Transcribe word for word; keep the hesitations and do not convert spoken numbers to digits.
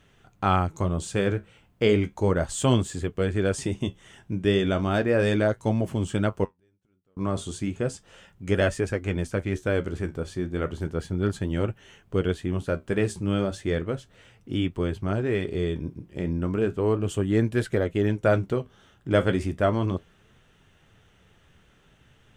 a conocer el corazón, si se puede decir así, de la madre Adela, cómo funciona por dentro en torno a sus hijas, gracias a que en esta fiesta de presentación de la presentación del Señor, pues recibimos a tres nuevas siervas. Y pues madre, en, en nombre de todos los oyentes que la quieren tanto, la felicitamos.